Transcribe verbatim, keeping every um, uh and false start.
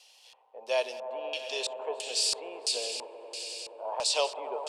and that indeed this Christmas season uh, has helped you to